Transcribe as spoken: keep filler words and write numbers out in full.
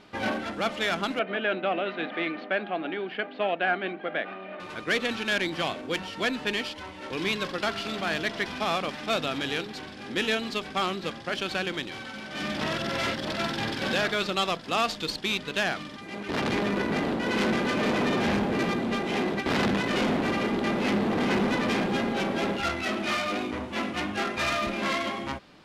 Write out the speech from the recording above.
Roughly one hundred million dollars is being spent on the new Shipsaw Dam in Quebec. A great engineering job, which, when finished, will mean the production by electric power of further millions, millions of pounds of precious aluminium. There goes another blast to speed the dam.